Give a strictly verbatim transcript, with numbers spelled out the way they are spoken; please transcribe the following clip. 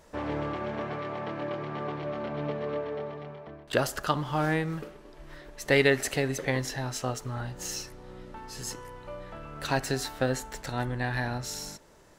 Just come home. Stayed at Kaylee's parents' house last night. This is Kaito's first time in our house.